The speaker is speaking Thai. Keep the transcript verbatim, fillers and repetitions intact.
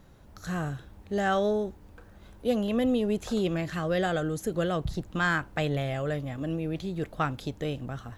ค่ะแล้วอย่างนี้มันมีวิธีไหมคะเวลาเรารู้สึกว่าเราคิดมากไปแล้วอะไรเงี้ยมันมีวิธีหยุดความคิดตัวเองปะคะ